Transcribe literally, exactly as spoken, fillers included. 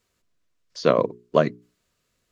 So like